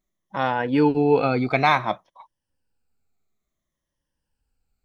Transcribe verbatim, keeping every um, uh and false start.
อ่าอยู่เอ่อยูกันดาครับ